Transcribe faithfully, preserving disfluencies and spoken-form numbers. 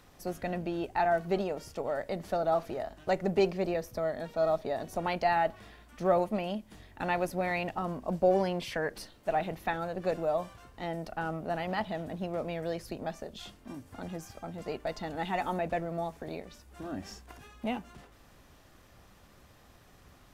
was going to be at our video store in Philadelphia, like the big video store in Philadelphia. And so my dad drove me, and I was wearing um, a bowling shirt that I had found at a Goodwill. And um, then I met him, and he wrote me a really sweet message mm. on his on his eight by ten, and I had it on my bedroom wall for years. Nice. Yeah.